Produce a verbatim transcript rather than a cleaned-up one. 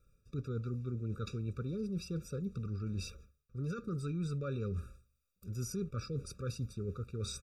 Испытывая друг к другу никакой неприязни в сердце, они подружились. Внезапно Цзюй заболел. Цзыци пошел спросить его, как его